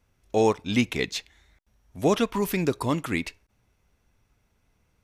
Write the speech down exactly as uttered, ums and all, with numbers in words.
or leakage. Waterproofing the concrete